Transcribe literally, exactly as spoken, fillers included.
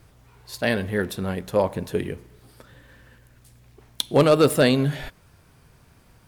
standing here tonight talking to you. One other thing,